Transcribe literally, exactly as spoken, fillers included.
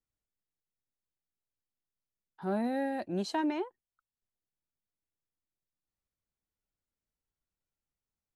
へえ、に社目。